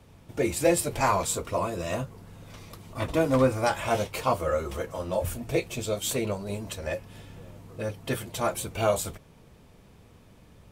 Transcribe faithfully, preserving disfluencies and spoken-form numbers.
B. So there's the power supply there. I don't know whether that had a cover over it or not. From pictures I've seen on the internet, there are different types of power supply.